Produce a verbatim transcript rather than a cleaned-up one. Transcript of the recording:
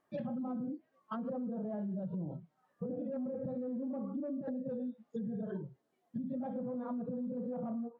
département bi en terme de réalisation parce que dem rek teg nañ lu mat juróom benn tëri ci biir dëkk bi fii ci Mbàkke foog ne am na tëri yoo xam ne